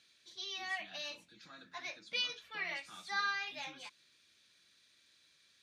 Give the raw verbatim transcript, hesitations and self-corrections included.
here is a bit big for your side, and yeah.